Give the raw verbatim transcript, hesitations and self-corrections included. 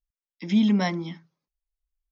Villemagne